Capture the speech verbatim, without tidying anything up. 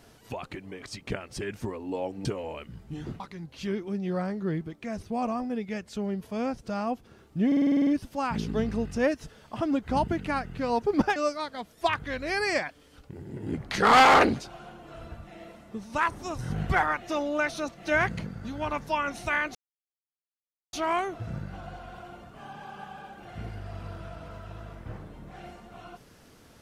fucking Mexican's head for a long time. You're fucking cute when you're angry, but guess what? I'm gonna get to him first, Alf. News flash, wrinkle tits. I'm the copycat killer for making me look like a fucking idiot. Cunt! That's the spirit, delicious dick. You wanna find Sancho?